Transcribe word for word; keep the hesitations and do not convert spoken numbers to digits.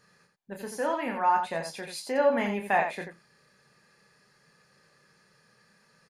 The facility in Rochester still manufactured